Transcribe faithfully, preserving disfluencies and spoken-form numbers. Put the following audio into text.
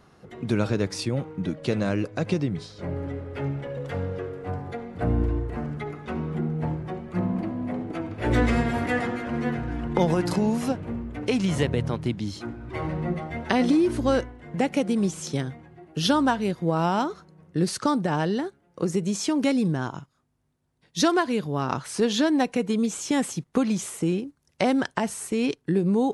De la rédaction de Canal Académie. On retrouve Elisabeth Antébi. Un livre d'académiciens. Jean-Marie Roire, Le scandale, aux éditions Gallimard. Jean-Marie Roire, ce jeune académicien si policé, aime assez le mot